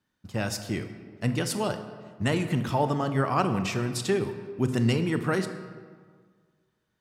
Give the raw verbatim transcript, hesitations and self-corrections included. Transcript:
Cast Q. And guess what? Now you can call them on your auto insurance too, with the Name Your Price